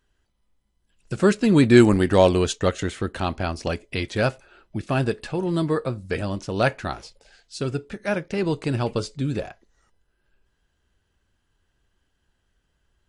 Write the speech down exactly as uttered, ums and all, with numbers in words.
The first thing we do when we draw Lewis structures for compounds like H F, we find the total number of valence electrons. So the periodic table can help us do that.